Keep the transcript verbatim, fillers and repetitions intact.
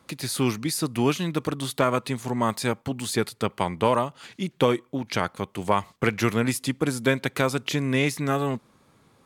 служби са длъжни да предоставят информация по досиетата Пандора и той очаква това. Пред журналисти президента каза, че не е изненадан от